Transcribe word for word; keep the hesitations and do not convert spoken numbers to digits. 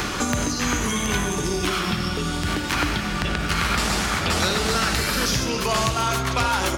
Like a crystal ball out by a